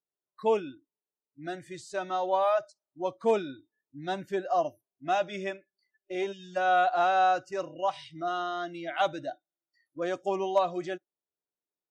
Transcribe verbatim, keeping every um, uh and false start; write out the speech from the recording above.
كل من في السماوات وكل من في الأرض ما بهم إلا آتي الرحمن عبدا. ويقول الله جل